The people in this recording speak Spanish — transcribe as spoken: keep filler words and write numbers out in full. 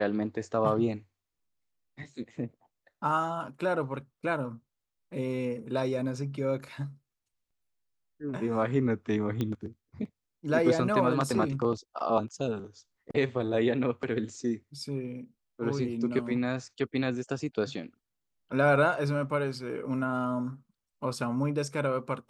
realmente estaba bien. Ah, claro, porque, claro, eh, la I A no se equivoca. Imagínate, imagínate. Y La pues I A son no, temas él sí. matemáticos avanzados. Efa, la I A no, pero él sí. Sí, Pero sí, uy, ¿tú qué no. opinas, qué opinas de esta situación? La verdad, eso me parece una, o sea, muy descarado de parte